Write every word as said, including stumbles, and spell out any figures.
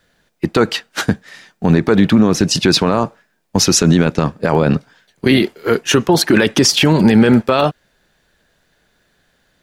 Et toc, on n'est pas du tout dans cette situation-là en ce samedi matin. Erwan. Oui, euh, je pense que la question n'est même pas